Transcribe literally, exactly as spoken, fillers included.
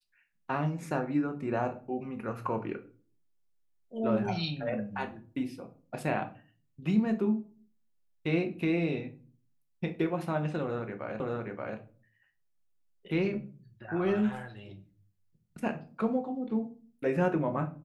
Han sabido tirar un microscopio. Lo dejaron caer Uy. al piso. O sea, dime tú qué, qué, qué, qué pasaba en ese laboratorio para ver, laboratorio para ver. ¿Qué Eh, puedes, Dale. o sea, cómo, cómo tú le dices a tu mamá